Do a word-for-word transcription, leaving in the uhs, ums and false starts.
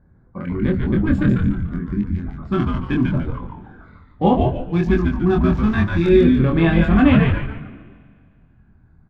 Horrible, puede ser una característica de la persona, por ser un patólogo. O puede ser una persona que bromea de esa manera.